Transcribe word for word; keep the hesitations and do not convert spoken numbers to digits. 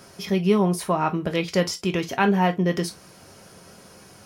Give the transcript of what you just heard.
Regierungsvorhaben berichtet, die durch anhaltende Diskussionen